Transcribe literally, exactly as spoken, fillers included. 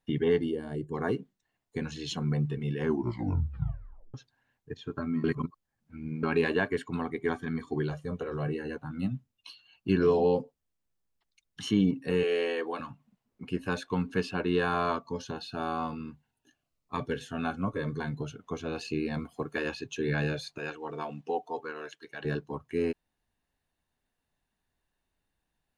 Iberia y por ahí, que no sé si son veinte mil euros. Uh-huh. Eso también le, lo haría ya, que es como lo que quiero hacer en mi jubilación, pero lo haría ya también. Y luego, sí, eh, bueno, quizás confesaría cosas a, a personas, ¿no? Que en plan cosas, cosas así, a lo mejor que hayas hecho y hayas, te hayas guardado un poco, pero le explicaría el porqué.